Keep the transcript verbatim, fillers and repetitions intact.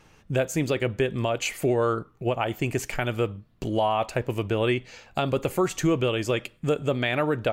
That seems like a bit much for what I think is kind of a blah type of ability. Um, but the first two abilities, like the, the mana reduction